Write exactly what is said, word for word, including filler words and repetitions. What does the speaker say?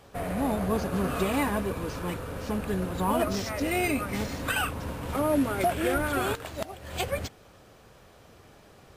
No, it wasn't no dab. It was like something was on oh, it. Stinks. Oh my God. Every time.